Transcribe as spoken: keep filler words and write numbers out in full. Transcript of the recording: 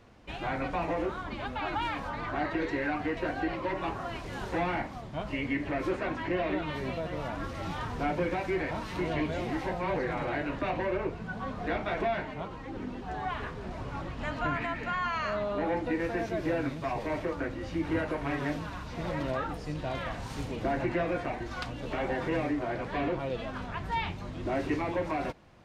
来，我放好了。来，叫一个人去吃金光嘛，乖，钱银出来再送一票哩。来，买卡紧嘞，去收钱，放好回来，来，两百块了，两百块。两百，两百。我讲今天这四票两百，高兴，但是四票总买钱。今天来一千打卡，来，这票再送，来五票哩，来两百了。来，起码讲嘛。